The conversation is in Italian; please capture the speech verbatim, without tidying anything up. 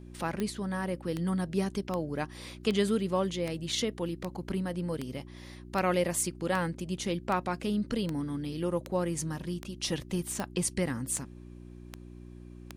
far risuonare quel "non abbiate paura" che Gesù rivolge ai discepoli poco prima di morire. Parole rassicuranti, dice il Papa, che imprimono nei loro cuori smarriti certezza e speranza.